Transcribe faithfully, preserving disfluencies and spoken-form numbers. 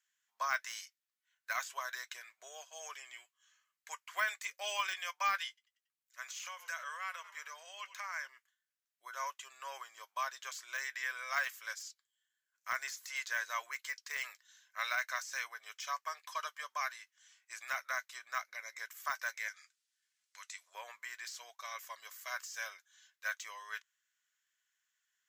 body. That's why they can bore a hole in you, put twenty hole in your body, and shove that rat up you the whole time without you knowing. Your body just lay there lifeless. Anesthesia is a wicked thing. And like I say, when you chop and cut up your body, it's not that you're not going to get fat again. But it won't be the so-called from your fat cell that you're already